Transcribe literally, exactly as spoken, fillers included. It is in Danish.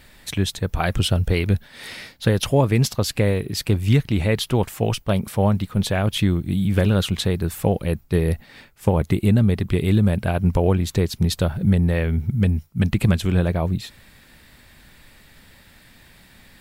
lyst til at pege på Søren Pape. Så jeg tror, at Venstre skal, skal virkelig have et stort forspring foran de konservative i valgresultatet, for at, for at det ender med, at det bliver Ellemann, der er den borgerlige statsminister. Men, men, men det kan man selvfølgelig heller ikke afvise.